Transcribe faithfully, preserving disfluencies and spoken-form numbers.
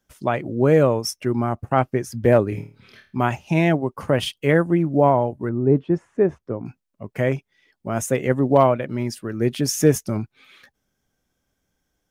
like wells through my prophet's belly. My hand will crush every wall religious system. Okay. When I say every wall, that means religious system